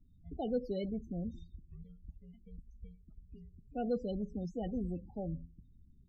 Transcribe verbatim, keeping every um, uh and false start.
If I go to editing, if I go to editing, see that this is a com.